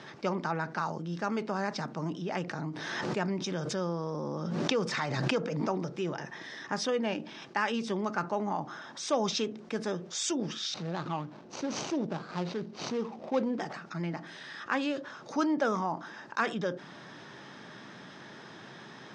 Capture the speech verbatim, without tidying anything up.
中昼六到二工要倒遐食饭，伊爱讲点即落做叫菜啦，叫便当就对啊。啊，所以呢，啊，以前我甲讲吼，素食叫做素食啦吼，吃素的还是吃荤的啦，安尼啦。啊，伊荤的吼，啊，伊就。